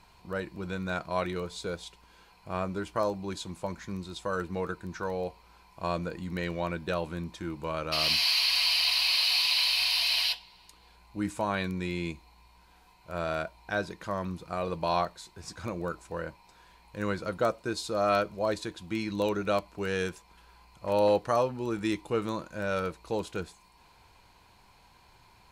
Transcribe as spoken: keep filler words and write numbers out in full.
right within that audio assist. Um, there's probably some functions as far as motor control um, that you may want to delve into, but um, we find the uh, as it comes out of the box, it's going to work for you. Anyways, I've got this uh, Y six B loaded up with oh probably the equivalent of close to